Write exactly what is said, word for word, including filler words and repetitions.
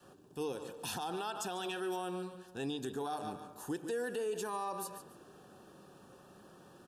But look, I'm not telling everyone they need to go out and quit their day jobs